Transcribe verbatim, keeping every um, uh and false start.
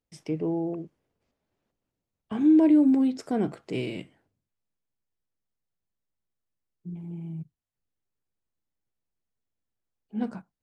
ですけど、あんまり思いつかなくて、ね、なんか、